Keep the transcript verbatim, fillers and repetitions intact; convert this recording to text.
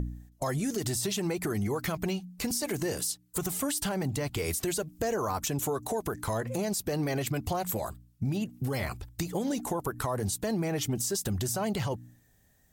Are you the decision maker in your company? Consider this. For the first time in decades, there's a better option for a corporate card and spend management platform. Meet Ramp, the only corporate card and spend management system designed to help